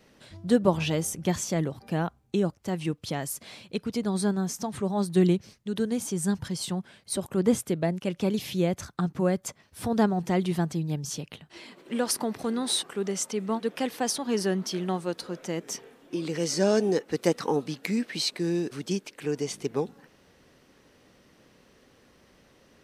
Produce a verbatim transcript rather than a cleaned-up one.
de Borges, Garcia Lorca et Octavio Paz. Écoutez dans un instant Florence Delay nous donner ses impressions sur Claude Esteban, qu'elle qualifie être un poète fondamental du vingt et unième siècle. Lorsqu'on prononce Claude Esteban, de quelle façon résonne-t-il dans votre tête ? Il résonne peut-être ambigu puisque vous dites Claude Esteban.